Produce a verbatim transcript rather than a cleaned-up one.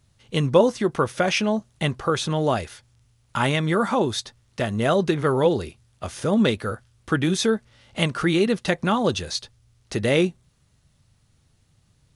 in both your professional and personal life. I am your host, Daniele De Veroli, a filmmaker, producer, and creative technologist. Today,